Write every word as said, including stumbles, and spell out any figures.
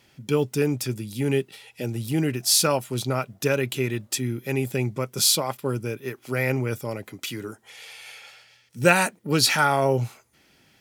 built into the unit, and the unit itself was not dedicated to anything but the software that it ran with on a computer. That was how